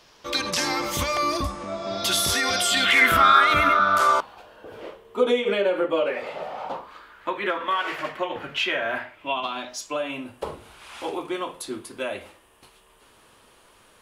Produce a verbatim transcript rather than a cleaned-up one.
Good evening, everybody. Hope you don't mind if I pull up a chair while I explain what we've been up to today.